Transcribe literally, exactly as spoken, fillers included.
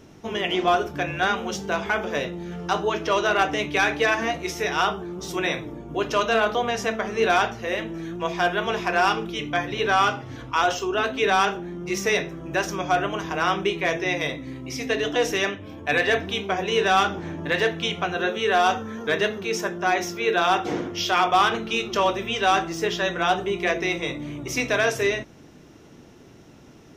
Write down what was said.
में इबादत करना मुस्तहब है। अब वो चौदह रातें क्या क्या है इसे आप सुने। वो चौदह रातों में से पहली रात है मुहर्रमुल हराम की पहली रात, आशूरा की रात, जिसे दस मुहर्रमुल हराम भी कहते हैं। इसी तरीके से रजब की पहली रात, रजब की पंद्रहवीं रात, रजब की सत्ताईसवीं रात, शाबान की चौदहवीं रात जिसे शब रात भी कहते हैं। इसी तरह से